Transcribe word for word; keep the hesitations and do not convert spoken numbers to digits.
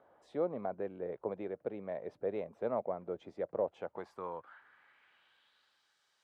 ma delle, come dire, prime esperienze, no? Quando ci si approccia a questo